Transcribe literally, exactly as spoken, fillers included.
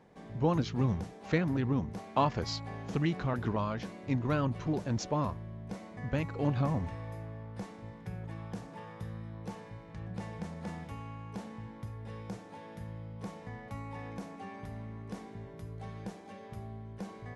Bonus room, family room, office, three-car garage, in-ground pool and spa. Bank-owned home.